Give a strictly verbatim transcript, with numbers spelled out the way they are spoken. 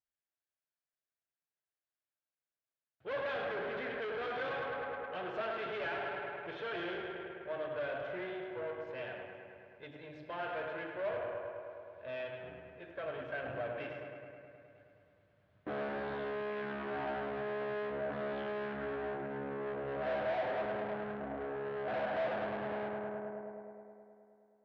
Welcome to Fujitsu Dojo. I'm Sanji here to show you one of the tree frog sounds. It's inspired by tree frog, and it's gonna be sounds like this.